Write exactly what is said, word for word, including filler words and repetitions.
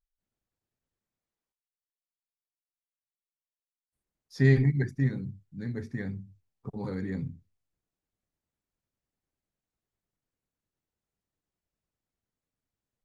Sí, no investigan, no investigan como deberían.